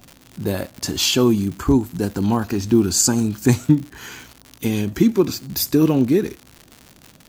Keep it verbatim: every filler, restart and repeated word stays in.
that to show you proof that the markets do the same thing, and people still don't get it.